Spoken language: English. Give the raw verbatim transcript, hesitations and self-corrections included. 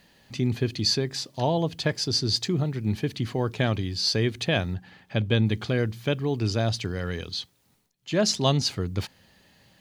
In nineteen fifty-six, all of Texas's two hundred fifty-four counties, save ten, had been declared federal disaster areas. Jess Lunsford, the